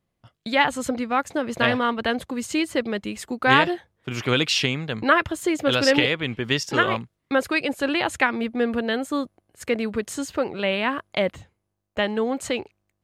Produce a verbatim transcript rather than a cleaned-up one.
Ja, altså som de voksne, og vi snakkede ja. meget om, hvordan skulle vi sige til dem, at de ikke skulle gøre ja, det. For du skal jo heller ikke shame dem. Nej, præcis. Man Eller skulle skabe nemlig... en bevidsthed Nej, om. Man skulle ikke installere skam i dem, men på den anden side skal de jo på et tidspunkt lære, at der er nogle ting,